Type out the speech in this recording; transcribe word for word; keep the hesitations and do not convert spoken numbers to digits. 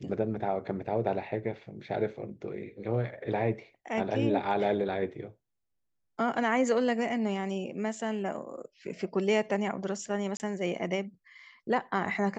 ما دام متعود كان متعود على حاجة، فمش عارف برضه ايه اللي هو العادي، على الأقل اكيد. على الأقل العادي اه. اه، انا عايزه اقول لك بقى انه يعني مثلا لو في, في كليه تانية او دراسه تانية مثلا زي اداب، لا احنا